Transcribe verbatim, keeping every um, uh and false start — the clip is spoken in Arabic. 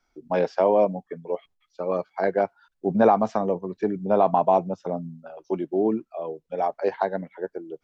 الميه سوا، ممكن نروح سوا في حاجه، وبنلعب مثلا لو في الاوتيل بنلعب مع بعض مثلا فولي بول او بنلعب اي حاجه من الحاجات اللي